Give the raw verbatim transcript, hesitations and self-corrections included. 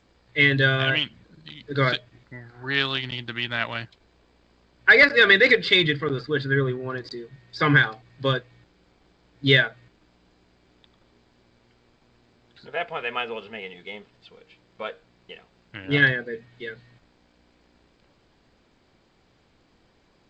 And uh, I mean, go ahead. Really need to be that way. I guess I mean they could change it for the Switch if they really wanted to somehow, but yeah. At that point, they might as well just make a new game for the Switch. But you know. Yeah, yeah, yeah. But, yeah.